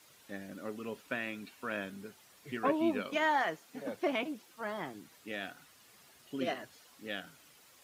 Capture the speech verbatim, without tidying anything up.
and our little fanged friend, Hirohito. Oh, yes, the yes. fanged friend. Yeah. Please. Yes. Yeah.